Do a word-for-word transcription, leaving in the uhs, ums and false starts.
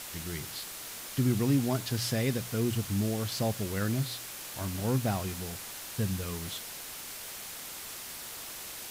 degrees. Do we really want to say that those with more self-awareness are more valuable than those